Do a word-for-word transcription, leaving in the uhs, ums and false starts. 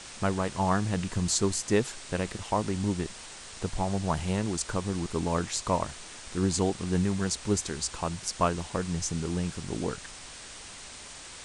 My right arm had become so stiff that I could hardly move it. The palm of my hand was covered with a large scar, the result of the numerous blisters caused by the hardness and the length of the work.